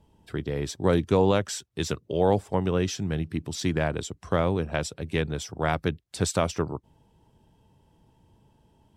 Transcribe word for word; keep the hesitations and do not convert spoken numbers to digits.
three days. Relugolix is an oral formulation. Many people see that as a pro. It has, again, this rapid testosterone